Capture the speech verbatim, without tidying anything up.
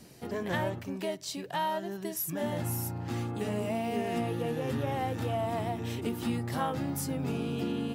And I can get you out of this mess. Yeah, yeah, yeah, yeah, yeah. If you come to me.